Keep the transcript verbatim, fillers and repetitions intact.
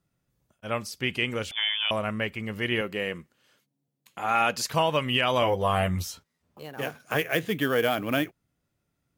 I don't speak English and I'm making a video game. Uh, just call them yellow limes. You know. Yeah, I, I think you're right on. When I